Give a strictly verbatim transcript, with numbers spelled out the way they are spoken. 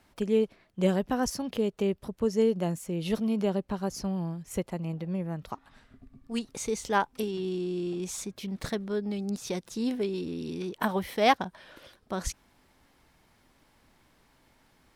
L'atelier des réparations qui a été proposé dans ces journées de réparation cette année deux mille vingt-trois. Oui, c'est cela. Et c'est une très bonne initiative et à refaire parce que